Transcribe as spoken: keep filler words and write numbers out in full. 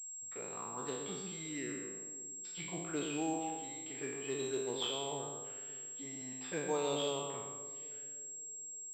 Donc, euh, on va dire tout ce qui, euh, ce qui coupe le souffle, qui, qui fait bouger les émotions, qui te fait voyager un peu.